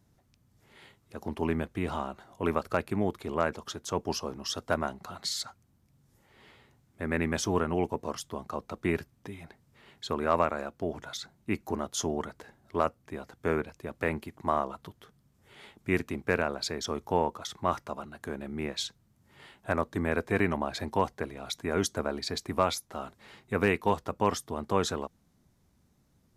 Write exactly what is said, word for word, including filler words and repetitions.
Ja kun tulimme pihaan, olivat kaikki muutkin laitokset sopusoinnussa tämän kanssa. Me menimme suuren ulkoporstuan kautta pirttiin. Se oli avara ja puhdas, ikkunat suuret, lattiat, pöydät ja penkit maalatut. Pirtin perällä seisoi kookas, mahtavan näköinen mies. Hän otti meidät erinomaisen kohteliaasti ja ystävällisesti vastaan ja vei kohta porstuan toisella